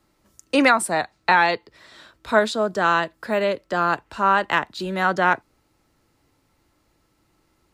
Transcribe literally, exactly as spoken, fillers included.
email us at, at partial dot credit dot pod at gmail dot com.